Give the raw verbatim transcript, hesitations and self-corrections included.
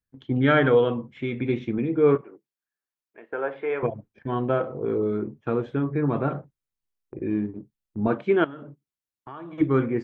kimya ile olan şey bileşimini gördüm. Mesela şey var. Şu anda e, çalıştığım firmada e, makinenin hangi bölgesi